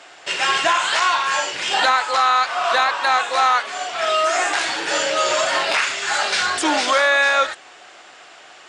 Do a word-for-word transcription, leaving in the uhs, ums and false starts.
Doc Lock, Doc Doc Lock. Too real.